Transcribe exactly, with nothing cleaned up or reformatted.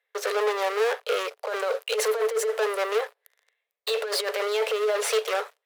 dos de la mañana, eh, cuando eso fue antes de pandemia, y pues yo tenía que ir al sitio,